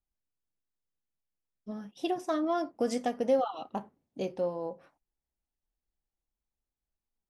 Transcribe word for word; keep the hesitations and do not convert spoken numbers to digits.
あ、ヒロさんはご自宅では、あ、えっと、